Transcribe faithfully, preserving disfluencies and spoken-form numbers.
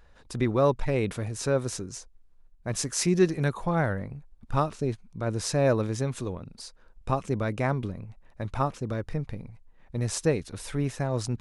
to be well paid for his services, and succeeded in acquiring, partly by the sale of his influence, partly by gambling, and partly by pimping, an estate of three thousand